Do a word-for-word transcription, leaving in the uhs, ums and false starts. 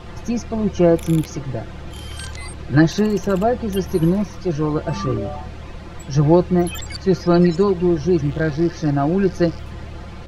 Здесь получается не всегда. На шее собаки застегнулся тяжелый ошейник. Животное, всю свою недолгую жизнь прожившее на улице,